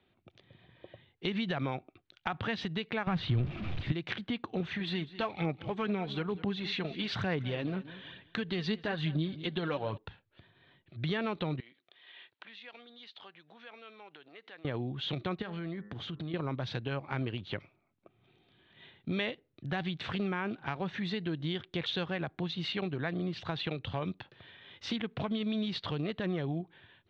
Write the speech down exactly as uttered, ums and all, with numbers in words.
Évidemment, après ces déclarations, les critiques ont fusé tant en provenance de l'opposition israélienne que des États-Unis et de l'Europe. Bien entendu, plusieurs ministres du gouvernement de Netanyahou sont intervenus pour soutenir l'ambassadeur américain. Mais David Friedman a refusé de dire quelle serait la position de l'administration Trump si le Premier ministre Netanyahou